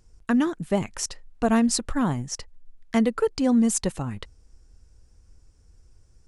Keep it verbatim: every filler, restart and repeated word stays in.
I'm not vexed, but I'm surprised, and a good deal mystified.